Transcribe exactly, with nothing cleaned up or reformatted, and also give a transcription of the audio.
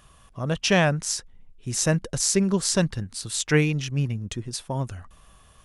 On a chance, he sent a single sentence of strange meaning to his father.